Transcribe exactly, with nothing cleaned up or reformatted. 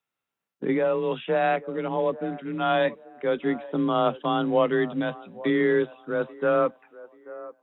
We got a little shack we're going to haul up in for tonight. Go drink some uh, fun, watery domestic beers, rest up.